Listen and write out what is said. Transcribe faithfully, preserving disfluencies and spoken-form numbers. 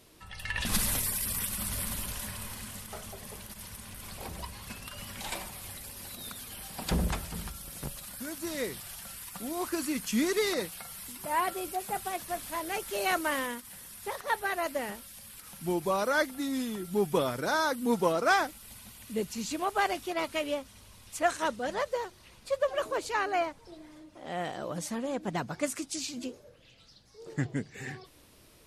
خزي او خزي چیرې دا دې دلته پشپخانه کې یم څه خبره ده مبارک دی مبارک مبارک د څه شي مبارکي راکوې څه خبره ده چې دومره خوشحاله یې وسړی په دا بکس کې څه شي دي